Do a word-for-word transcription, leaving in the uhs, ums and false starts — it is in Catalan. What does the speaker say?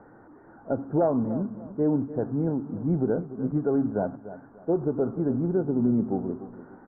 Actualment té uns set mil llibres digitalitzats, tots a partir de llibres de domini públic.